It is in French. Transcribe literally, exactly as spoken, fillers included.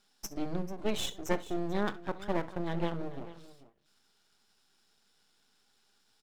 les nouveaux riches athéniens après la Première Guerre mondiale.